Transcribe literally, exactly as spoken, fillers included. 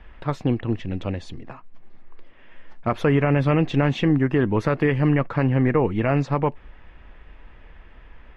타스님 통신은 전했습니다. 앞서 이란에서는 지난 십육 일 모사드에 협력한 혐의로 이란 사법